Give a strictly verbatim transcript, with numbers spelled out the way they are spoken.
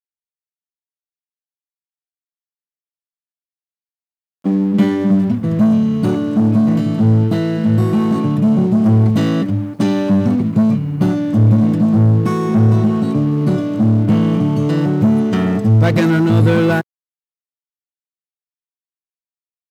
Back in another life.